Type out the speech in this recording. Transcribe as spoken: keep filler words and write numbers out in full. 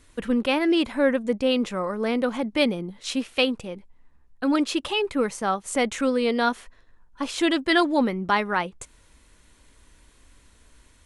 But when Ganymede heard of the danger Orlando had been in, she fainted, and when she came to herself, said truly enough, "I should have been a woman by right."